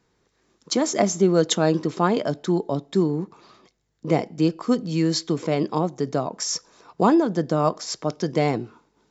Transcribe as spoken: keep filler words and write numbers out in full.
just as they were trying to find a tool or two that they could use to fend off the dogs, one of the dogs spotted them.